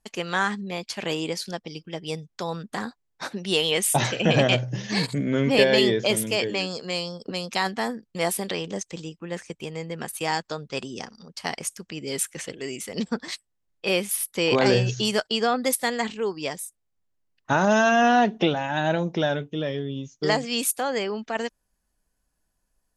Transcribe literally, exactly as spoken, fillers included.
que más me ha hecho reír es una película bien tonta, bien este, me- Nunca me vi en- eso, es que nunca vi me, eso. me- me encantan, me hacen reír las películas que tienen demasiada tontería, mucha estupidez que se le dicen, ¿no? Este, ¿Cuál ay, ¿y, es? dó- y dónde están las rubias? Ah, claro, claro que la he ¿La has visto. visto de un par de...